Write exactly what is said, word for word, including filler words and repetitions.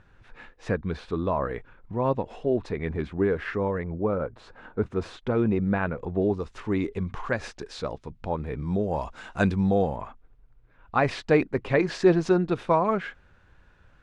said Mister Lorry, rather halting in his reassuring words, as the stony manner of all the three impressed itself upon him more and more. "I state the case, citizen Defarge?"